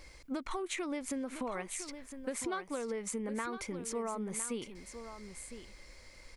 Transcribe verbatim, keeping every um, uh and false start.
The poacher lives in the forest. The smuggler lives in the mountains or on the sea.